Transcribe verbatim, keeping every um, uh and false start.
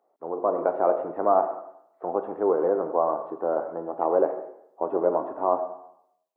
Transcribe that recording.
侬勿是帮人家写了请帖吗？送好请帖回来个辰光，记得拿侬带回来，好久勿要忘记他。